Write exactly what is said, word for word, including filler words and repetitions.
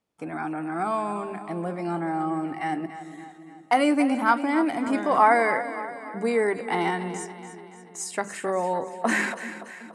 around on our own and living on our own, and anything can happen, and people are weird and structural